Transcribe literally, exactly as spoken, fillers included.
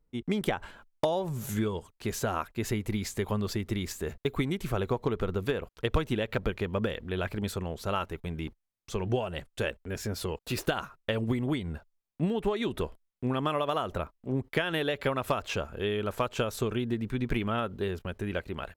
minchia, ovvio che sa che sei triste quando sei triste e quindi ti fa le coccole per davvero e poi ti lecca perché vabbè le lacrime sono salate quindi sono buone, cioè nel senso ci sta, è un win-win, mutuo aiuto, una mano lava l'altra, un cane lecca una faccia e la faccia sorride di più di prima e smette di lacrimare.